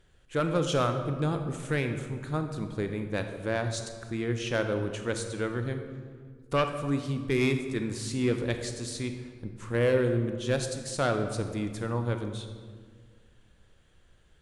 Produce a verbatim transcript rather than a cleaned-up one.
Jean Valjean could not refrain from contemplating that vast, clear shadow which rested over him. Thoughtfully he bathed in the sea of ecstasy and prayer in the majestic silence of the eternal heavens.